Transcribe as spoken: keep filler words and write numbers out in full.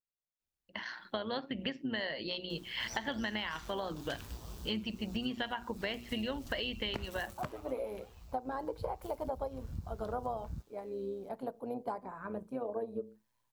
خلاص الجسم يعني أخد مناعة خلاص بقى. أنتِ بتدّيني سبع كوبايات في اليوم، فإيه تاني بقى؟ هتفرق ايه؟ طب ما عندكش اكله كده طيب اجربها؟ يعني اكله تكون انت عملتيها قريب،